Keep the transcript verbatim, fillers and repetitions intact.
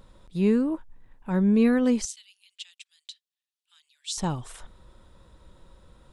You are merely sitting in judgment on yourself.